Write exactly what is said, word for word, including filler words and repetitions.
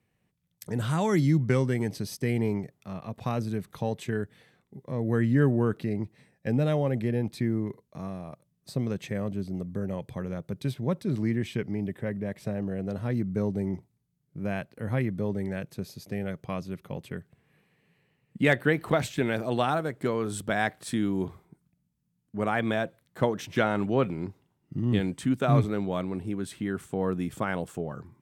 And how are you building and sustaining uh, a positive culture uh, where you're working? And then I want to get into uh, some of the challenges and the burnout part of that. But just what does leadership mean to Craig Dachsheimer? And then how are you building that, or how are you building that to sustain a positive culture? Yeah, great question. A lot of it goes back to when I met Coach John Wooden mm. in two thousand one mm. when he was here for the Final Four.